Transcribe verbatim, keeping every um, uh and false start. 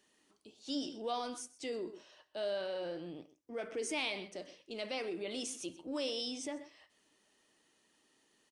he wants to um, represent in a very realistic ways